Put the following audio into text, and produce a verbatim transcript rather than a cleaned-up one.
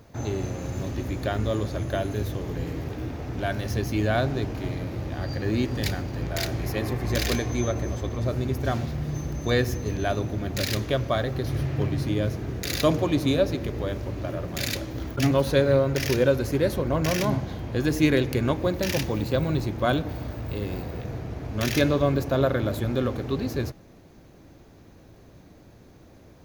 eh, notificando a los alcaldes sobre la necesidad de que acrediten ante la licencia oficial colectiva que nosotros administramos, pues la documentación que ampare que sus policías son policías y que pueden portar arma de fuego. No sé de dónde pudieras decir eso, no, no, no. Es decir, el que no cuenten con policía municipal, eh, no entiendo dónde está la relación de lo que tú dices.